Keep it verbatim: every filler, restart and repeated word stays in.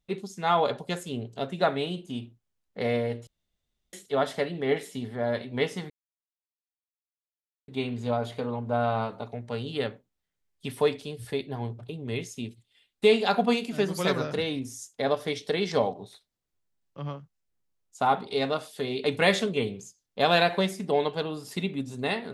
E por sinal, é porque assim, antigamente, é, eu acho que era Immersive, é, Immersive Games, eu acho que era o nome da, da companhia, que foi quem fez. Não, Immersive. Tem, a companhia que Eu fez não o vou César lembrar. três, ela fez três jogos, Aham. sabe? Ela fez. A Impression Games. Ela era conhecidona pelos City Builds, né?